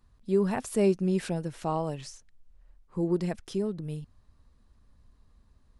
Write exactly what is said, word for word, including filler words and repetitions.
You have saved me from the fowlers, who would have killed me.